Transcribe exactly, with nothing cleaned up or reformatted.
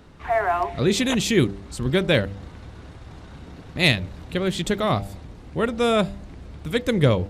Arrow. At least she didn't shoot, so we're good there. Man, can't believe she took off. Where did the the victim go?